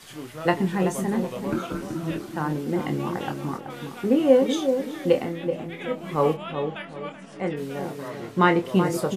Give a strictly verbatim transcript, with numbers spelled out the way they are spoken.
لكن هاي السنة ثاني من أنواع الأطماع. ليش؟ لأن لأن شبهوا المالكين السوشيال